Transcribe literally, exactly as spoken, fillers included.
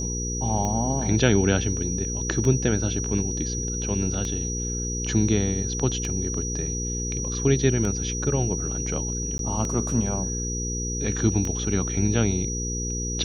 아. 굉장히 오래 하신 분인데 어, 그분 때문에 사실 보는 것도 있습니다. 저는 사실 중계 스포츠 중계 볼 때 이렇게 막 소리 지르면서 시끄러운 거 별로 안 좋아하거든요. 아 그렇군요. 네, 그분 목소리가 굉장히